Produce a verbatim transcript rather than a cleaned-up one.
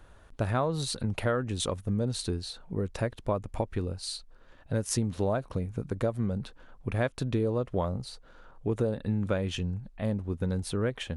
The houses and carriages of the ministers were attacked by the populace, and it seemed likely that the government would have to deal at once with an invasion and with an insurrection.